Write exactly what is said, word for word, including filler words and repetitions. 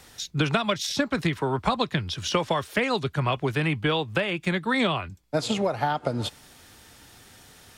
There's not much sympathy for Republicans who've so far failed to come up with any bill they can agree on. This is what happens